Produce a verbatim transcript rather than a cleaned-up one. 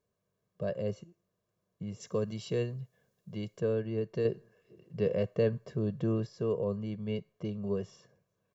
but as his condition deteriorated the attempt to do so only made thing worse